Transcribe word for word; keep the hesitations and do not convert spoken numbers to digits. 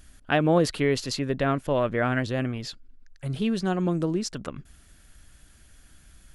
I am always curious to see the downfall of your honor's enemies, and he was not among the least of them.